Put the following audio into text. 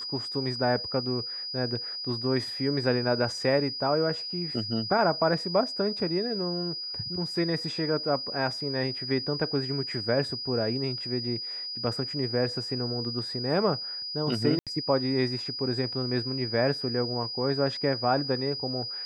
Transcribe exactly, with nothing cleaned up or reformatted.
costumes da época do, né, do- dos dois filmes ali, né, da série e tal. Eu acho que, Uhum. cara, aparece bastante ali, né? Não, não sei, né, se chega a, é assim, né? A gente vê tanta coisa de multiverso por aí, né? A gente vê de, de bastante universo assim no mundo do cinema. Não sei Uhum. se pode existir, por exemplo, no mesmo universo ali alguma coisa. Eu acho que é válido, né? Como